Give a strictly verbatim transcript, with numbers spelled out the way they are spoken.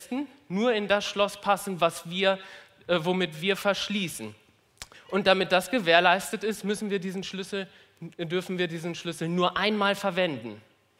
nur in das Schloss passen, was wir, äh, womit wir verschließen. Und damit das gewährleistet ist, müssen wir diesen Schlüssel, dürfen wir diesen Schlüssel nur einmal verwenden.